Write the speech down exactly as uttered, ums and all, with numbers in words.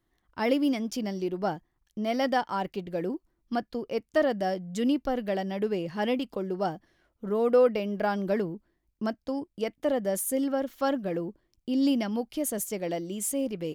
ಅಳಿವಿನಂಚಿನಲ್ಲಿರುವ ನೆಲದ ಆರ್ಕಿಡ್‌ಗಳು ಮತ್ತು ಎತ್ತರದ ಜುನಿಪರ್ ಗಳ ನಡುವೆ ಹರಡಿಕೊಳ್ಳುವ ರೋಡೋಡೆಂಡ್ರಾನ್ ಗಳು ಮತ್ತು ಎತ್ತರದ ಸಿಲ್ವರ್ ಫರ್ ಗಳು ಇಲ್ಲಿನ ಮುಖ್ಯ ಸಸ್ಯಗಳಲ್ಲಿ ಸೇರಿವೆ.